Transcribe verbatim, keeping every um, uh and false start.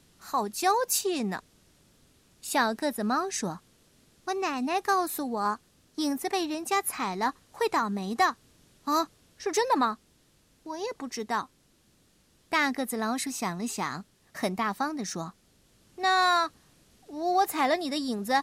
好娇气呢。小个子猫说：“我奶奶告诉我，影子被人家踩了会倒霉的。”啊，是真的吗？我也不知道。大个子老鼠想了想，很大方地说：“那我踩了你的影子，